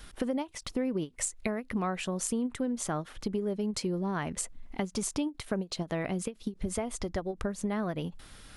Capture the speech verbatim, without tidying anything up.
For the next three weeks, Eric Marshall seemed to himself to be living two lives, as distinct from each other as if he possessed a double personality.